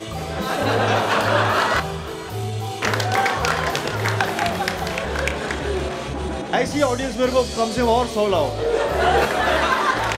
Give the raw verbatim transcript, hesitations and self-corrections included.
ऐसी ऑडियंस मेरे को कम से कम और सौ लाओ।